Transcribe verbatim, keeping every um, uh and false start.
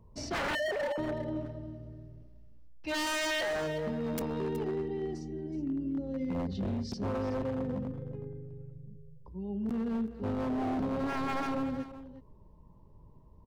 Que eres linda y hechicera como el candor